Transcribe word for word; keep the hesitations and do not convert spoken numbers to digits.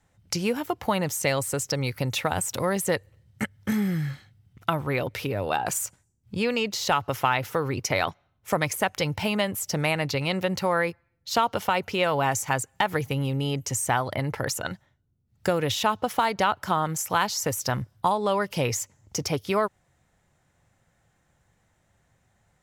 Do you have a point of sale system you can trust, or is it a real P O S? You need Shopify for retail. From accepting payments to managing inventory, Shopify P O S has everything you need to sell in person. Go to shopify.com slash system, all lowercase, to take your